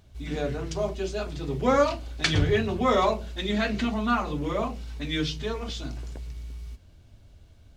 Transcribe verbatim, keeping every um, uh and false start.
You have done brought yourself into the world, and you're in the world, and you hadn't come from out of the world, and you're still a sinner.